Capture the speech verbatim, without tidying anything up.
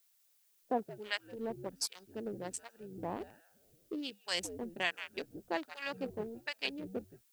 Calcula tú la porción que les vas a brindar y puedes comprar. Yo calculo que con un pequeño